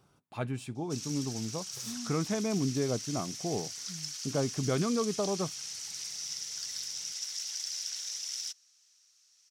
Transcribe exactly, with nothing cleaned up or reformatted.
봐주시고 왼쪽 눈도 보면서 음. 그런 셈의 문제 같지는 않고 그러니까 그 면역력이 떨어져